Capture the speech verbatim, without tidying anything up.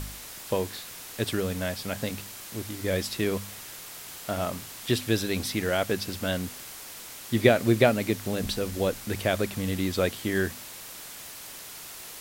folks. It's really nice, and I think with you guys too. Um, just visiting Cedar Rapids has been, you've got we've gotten a good glimpse of what the Catholic community is like here